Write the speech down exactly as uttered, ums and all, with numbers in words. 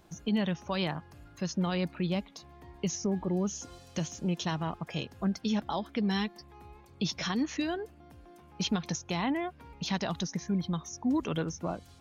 Das innere Feuer fürs neue Projekt ist so groß, dass mir klar war, okay. Und ich habe auch gemerkt, ich kann führen, ich mache das gerne. Ich hatte auch das Gefühl, ich mache es gut oder das war